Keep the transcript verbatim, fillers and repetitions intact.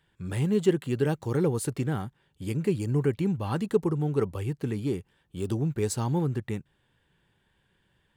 மேனேஜருக்கு எதிரா குரல ஒசத்தினா எங்க என்னோட டீம் பாதிக்கப்படுமோங்கற பயத்துலயே எதுவும் பேசாம வந்துட்டேன்.